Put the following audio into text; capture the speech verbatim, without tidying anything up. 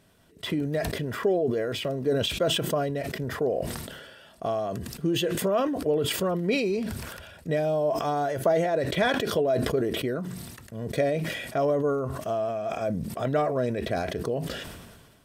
to net control there, so I'm going to specify net control. Um, who's it from? Well, it's from me. Now, uh, if I had a tactical, I'd put it here. Okay. However, uh, I'm, I'm not running a tactical.